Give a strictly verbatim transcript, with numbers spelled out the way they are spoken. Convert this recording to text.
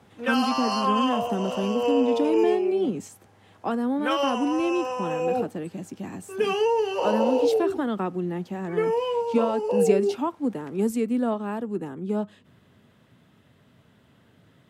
همونجوری که از ایران رفتم بخوام گفتم اینجا جای من نیست. آدما منو قبول نمی‌کنن به خاطر کسی که هستم. آدما هیچ وقت منو قبول نکردن. یا زیادی چاق بودم، یا زیادی لاغر بودم، یا